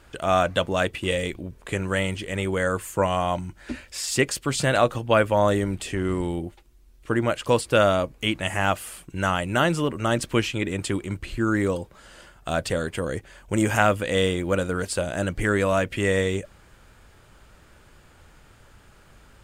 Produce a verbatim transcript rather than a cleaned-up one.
uh, double I P A can range anywhere from six percent alcohol by volume to pretty much close to eight and a half, nine. Nine's a little, nine's pushing it into imperial uh, territory. When you have a, whether it's a, an imperial I P A,